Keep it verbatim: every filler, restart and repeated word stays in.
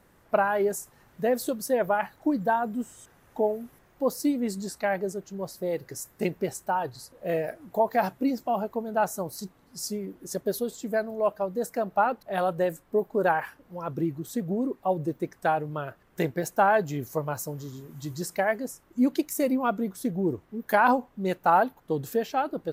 praias, deve-se observar cuidados com possíveis descargas atmosféricas, tempestades. É, qual que é a principal recomendação? Se, se, se a pessoa estiver num local descampado, ela deve procurar um abrigo seguro ao detectar uma tempestade, formação de, de descargas. E o que, que seria um abrigo seguro? Um carro metálico, todo fechado,